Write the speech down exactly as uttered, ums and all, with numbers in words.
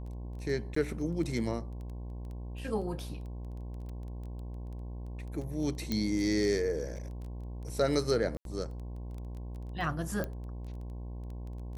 这这是个物体吗？是个物体。这个物体三个字两个字？两个字。